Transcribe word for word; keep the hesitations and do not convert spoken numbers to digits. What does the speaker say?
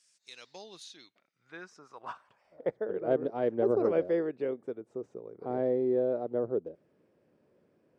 in a bowl of soup. This is a lot of hair. I've, I've never That's heard that. That's one of my that. favorite jokes, and it's so silly. I, uh, I've never heard that.